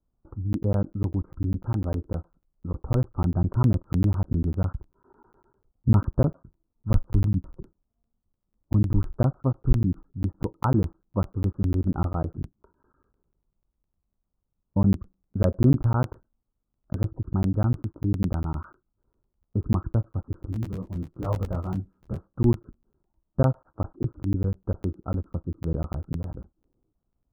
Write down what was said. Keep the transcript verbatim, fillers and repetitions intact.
wie er so gut spielen kann, weil ich das so toll fand. Dann kam er zu mir, hat mir gesagt, mach das, was du liebst. Und durch das, was du liebst, wirst du alles, was du willst im Leben erreichen. Und seit dem Tag richte ich mein ganzes Leben danach. Ich mache das, was ich liebe und ich glaube daran, dass durch das, was ich liebe, dass ich alles, was ich will, erreichen werde.